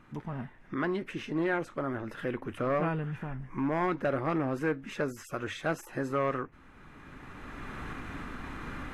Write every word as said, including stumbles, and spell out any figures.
بکنم. من یه پیشینه عرض کنم حالت خیلی کوتاه. بله میفهمم. ما در حال حاضر بیش از صد و شصت هزار